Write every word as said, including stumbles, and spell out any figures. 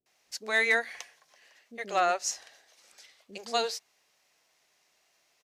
Wear your your gloves. Enclosed